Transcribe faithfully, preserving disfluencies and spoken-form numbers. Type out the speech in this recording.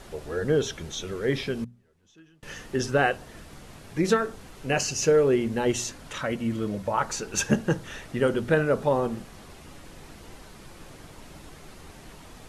awareness, consideration, you know, decision, is that these aren't necessarily nice, tidy little boxes. You know, depending upon